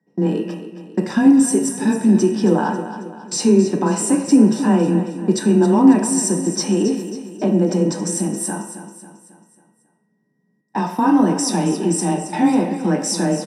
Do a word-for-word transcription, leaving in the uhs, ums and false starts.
The cone sits perpendicular to the bisecting plane between the long axis of the teeth and the dental sensor. Our final X-ray is a periapical X-ray,